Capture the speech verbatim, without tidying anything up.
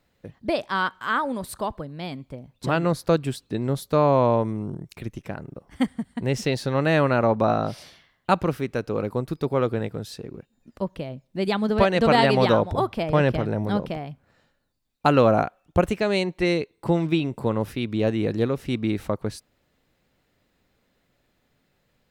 Beh, ha, ha uno scopo in mente. Cioè... Ma non sto, giust- non sto mh, criticando. Nel senso, non è una roba approfittatore con tutto quello che ne consegue. Ok, vediamo dove, Poi ne dove parliamo arriviamo. dopo. Okay, Poi okay. ne parliamo okay. dopo. Allora, praticamente convincono Phoebe a dirglielo. Phoebe fa questo